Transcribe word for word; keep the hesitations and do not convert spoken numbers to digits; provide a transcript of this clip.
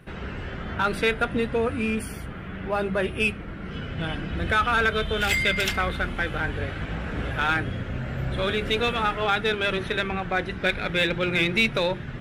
Ang setup nito is one by eight. Yan. Nagkakahalaga to ng seven thousand five hundred. Yan. So ulitin ko mga kawader, meron sila mga budget bike available ngayon dito.